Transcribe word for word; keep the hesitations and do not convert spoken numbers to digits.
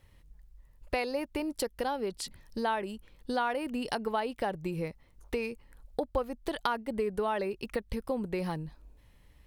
ਪਹਿਲੇ ਤਿੰਨ ਚੱਕਰਾਂ ਵਿੱਚ ਲਾੜੀ ਲਾੜੇ ਦੀ ਅਗਵਾਈ ਕਰਦੀ ਹੈ, ਤੇ ਉਹ ਪਵਿੱਤਰ ਅੱਗ ਦੇ ਦੁਆਲੇ ਇਕੱਠੇ ਘੁੰਮਦੇ ਹਨ।